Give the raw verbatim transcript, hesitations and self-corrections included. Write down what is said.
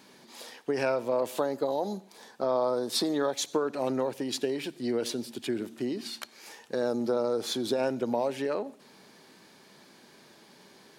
We have uh, Frank Alm, uh, senior expert on Northeast Asia at the U S Institute of Peace, and uh, Suzanne DiMaggio,